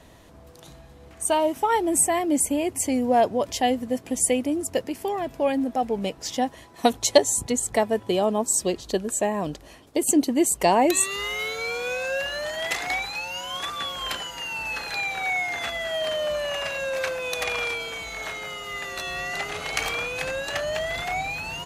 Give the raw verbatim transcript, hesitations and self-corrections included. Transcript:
So Fireman Sam is here to uh, watch over the proceedings, but before I pour in the bubble mixture, I've just discovered the on-off switch to the sound. Listen to this, guys.